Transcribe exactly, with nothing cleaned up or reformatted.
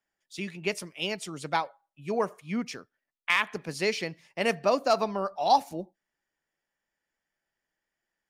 so you can get some answers about your future at the position. And if both of them are awful,